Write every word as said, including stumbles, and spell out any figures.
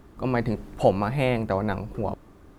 ก็หมายถึงผมมาแห้งแต่ว่าหนังหัว